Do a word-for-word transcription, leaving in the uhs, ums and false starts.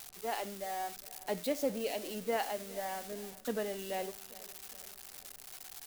الإيذاء الجسدي، الإيذاء من قبل